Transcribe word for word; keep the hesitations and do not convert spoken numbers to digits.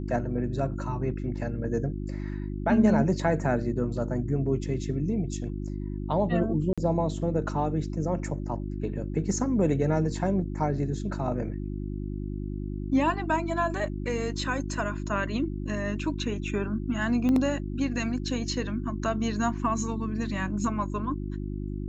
Geldim böyle güzel bir kahve yapayım kendime dedim. Ben genelde çay tercih ediyorum zaten gün boyu çay içebildiğim için. Ama böyle Evet. uzun zaman sonra da kahve içtiğin zaman çok tatlı geliyor. Peki sen böyle genelde çay mı tercih ediyorsun kahve mi? Yani ben genelde e, çay taraftarıyım. E, çok çay içiyorum. Yani günde bir demlik çay içerim. Hatta birden fazla olabilir yani zaman zaman.